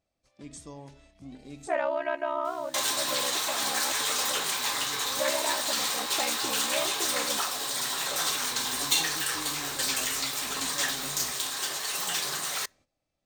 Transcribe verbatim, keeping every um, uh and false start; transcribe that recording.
एक सौ एक सौ pero uno no uno tiene que ver con yo era como con sentimientos